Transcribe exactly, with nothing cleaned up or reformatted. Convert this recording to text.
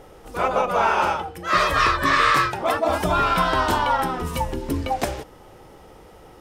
Papapá! Papapá! Papapá!